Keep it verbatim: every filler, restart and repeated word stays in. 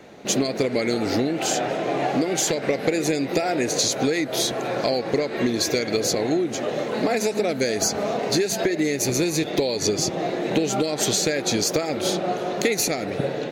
Continuar trabalhando juntos, não só para apresentar estes pleitos ao próprio Ministério da Saúde, mas através de experiências exitosas dos nossos sete estados, quem sabe